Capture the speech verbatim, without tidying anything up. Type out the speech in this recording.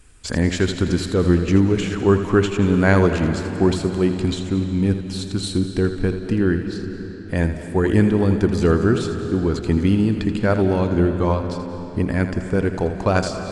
Anxious to discover Jewish or Christian analogies, forcibly construed myths to suit their pet theories. And for indolent observers, it was convenient to catalog their gods in antithetical classes.